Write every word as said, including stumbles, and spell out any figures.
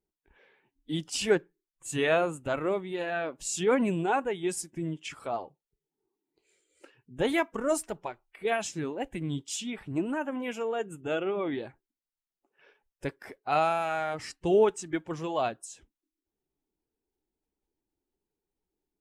И чё, тебе здоровья все не надо, если ты не чихал? Да я просто покашлял, это не чих, не надо мне желать здоровья. Так, а что тебе пожелать?